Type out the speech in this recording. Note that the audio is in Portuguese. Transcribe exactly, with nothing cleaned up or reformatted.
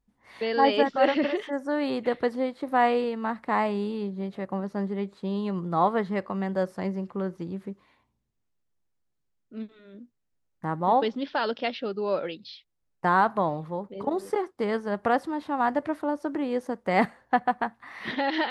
Mas Beleza. agora eu preciso ir. Depois a gente vai marcar aí, a gente vai conversando direitinho, novas recomendações, inclusive. Uhum. Tá bom? Depois me fala o que achou do Orange. Tá bom, vou com Beleza. certeza. A próxima chamada é pra falar sobre isso até.